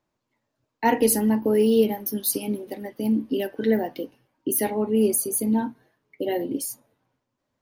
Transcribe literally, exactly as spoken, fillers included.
Hark esandakoei erantzun zien Interneten irakurle batek, Izargorri ezizena erabiliz.